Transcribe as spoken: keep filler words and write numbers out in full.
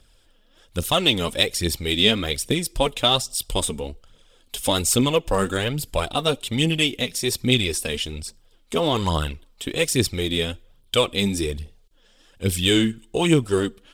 The funding of Access Media makes these podcasts possible. To find similar programs by other community access media stations, go online to access media dot n z. If you or your group